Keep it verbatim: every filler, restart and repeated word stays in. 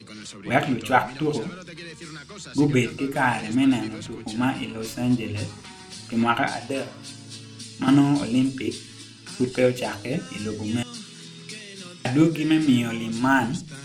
Wek lu chwak turo. Gubet ki kare mena mutu kuma in Los Angeles. Ki mwaka ade. Mano Olympic. Kupeo chake ilo gume. Adu gime mi oliman.